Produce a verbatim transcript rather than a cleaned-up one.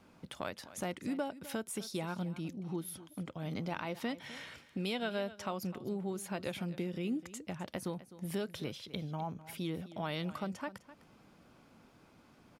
betreut seit über vierzig Jahren die Uhus und Eulen in der Eifel. Mehrere tausend Uhus hat er schon beringt. Er hat also wirklich enorm viel Eulenkontakt.